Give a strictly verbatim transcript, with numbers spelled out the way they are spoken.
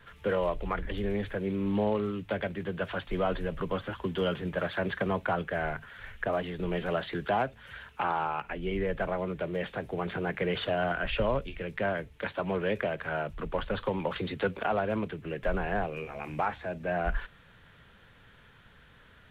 però a Comarques Gironines tenim molta quantitat de festivals i de propostes culturals interessants que no cal que, que vagis només a la ciutat. A, a Lleida i a Tarragona també estan començant a créixer això i crec que, que està molt bé que, que propostes com, o fins i tot a l'àrea metropolitana, eh, a l'Ambassat de